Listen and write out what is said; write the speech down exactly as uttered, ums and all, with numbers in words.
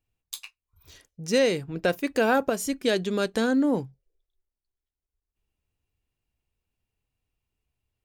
Je, mtafika hapa siku ya Jumatano?